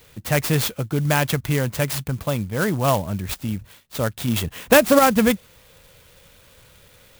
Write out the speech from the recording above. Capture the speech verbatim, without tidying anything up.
Texas, a good matchup here, and Texas has been playing very well under Steve Sarkisian. That's the route to victory.